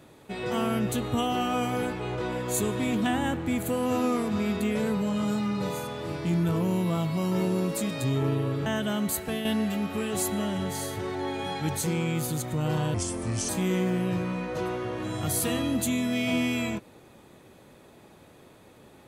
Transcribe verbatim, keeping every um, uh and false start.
Aren't apart, so be happy for me, dear ones. You know I hold you dear, and I'm spending Christmas with Jesus Christ this year. I'll send you